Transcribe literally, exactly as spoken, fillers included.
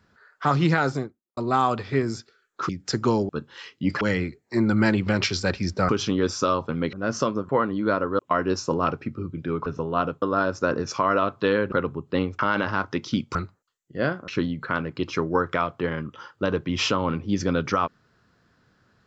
how he hasn't allowed his to go, but you can way in the many ventures that he's done. Pushing yourself and making that's something important. You got a real artist, a lot of people who can do it, because a lot of realize that it's hard out there. Incredible things kind of have to keep. Yeah, I'm sure you kind of get your work out there and let it be shown, and he's gonna drop.